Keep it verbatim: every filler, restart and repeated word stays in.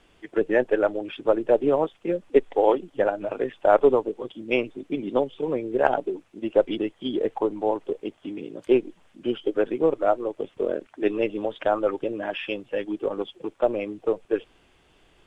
il presidente della municipalità di Ostia e poi gliel'hanno arrestato dopo pochi mesi, quindi non sono in grado di capire chi è coinvolto e chi meno. E giusto per ricordarlo, questo è l'ennesimo scandalo che nasce in seguito allo sfruttamento del